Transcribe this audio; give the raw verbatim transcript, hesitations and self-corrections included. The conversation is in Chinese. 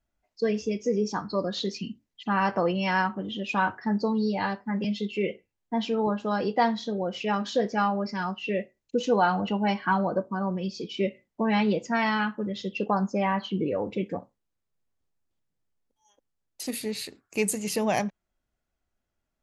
做一些自己想做的事情，刷抖音啊，或者是刷看综艺啊，看电视剧。但是如果说一旦是我需要社交，我想要去出去玩，我就会喊我的朋友们一起去公园野餐啊，或者是去逛街啊，去旅游这种。确实是给自己生活安排。